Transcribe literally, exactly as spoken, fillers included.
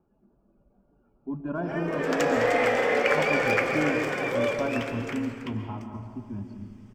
Would the right member of the House continue from her constituency?